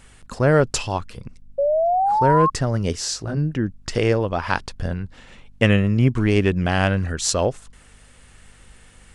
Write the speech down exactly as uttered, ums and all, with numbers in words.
Clara talking. Clara telling a slender tale of a hat pin and an inebriated man and herself.